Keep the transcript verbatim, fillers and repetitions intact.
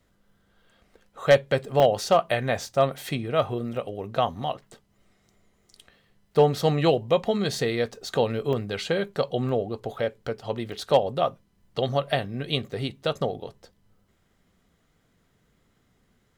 Skeppet Vasa är nästan fyrahundra år gammalt. De som jobbar på museet ska nu undersöka om något på skeppet har blivit skadat. De har ännu inte hittat något.